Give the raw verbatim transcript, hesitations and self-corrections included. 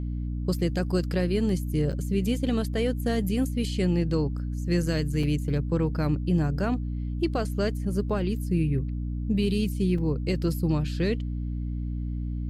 После такой откровенности свидетелем остается один священный долг – связать заявителя по рукам и ногам и послать за полицию. Берите его, это сумасшедший.